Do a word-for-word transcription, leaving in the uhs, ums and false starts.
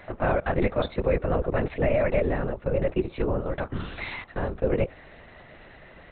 അപ്പോൾ അതിൽ കുറച്ച് പോയപ്പോൾ നമുക്ക് മനസ്സിലായി എവിടെയെല്ലാം ഇപ്പോൾ ഇങ്ങനെ തിരിച്ചു പോകുന്നു കേട്ടോ. അപ്പോൾ ഇവിടെ